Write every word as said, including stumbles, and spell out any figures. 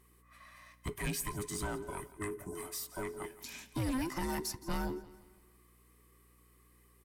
The piece that was designed by Rick Ross only. Yeah, Rick Ross, well,